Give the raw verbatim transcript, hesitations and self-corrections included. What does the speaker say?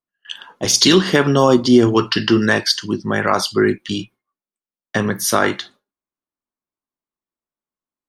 I still have no idea what to do next with my Raspberry Pi, Emmet sighed.